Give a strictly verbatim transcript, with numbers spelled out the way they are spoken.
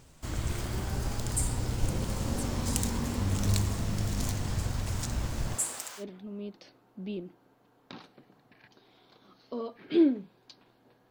numit bin. Uh,